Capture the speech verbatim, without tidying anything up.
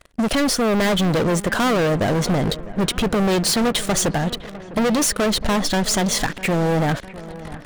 The councillor imagined it was the cholera that was meant, which people made so much fuss about, and the discourse passed off satisfactorily enough.